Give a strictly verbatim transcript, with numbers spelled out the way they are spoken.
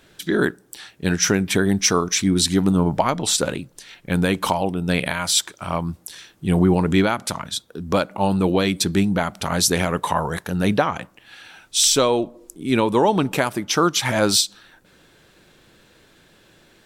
Spirit in a Trinitarian church. He was giving them a Bible study, and they called and they asked, um, you know, we want to be baptized. But on the way to being baptized, they had a car wreck and they died. So, you know, the Roman Catholic Church has